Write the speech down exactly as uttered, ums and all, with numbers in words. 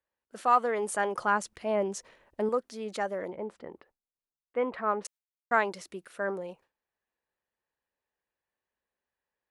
The father and son clasped hands and looked at each other an instant. Then Tom, trying to speak firmly,